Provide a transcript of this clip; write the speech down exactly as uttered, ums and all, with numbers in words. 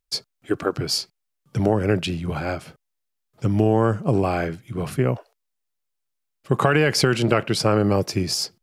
your purpose, the more energy you will have, the more alive you will feel. For cardiac surgeon Doctor Simon Maltese,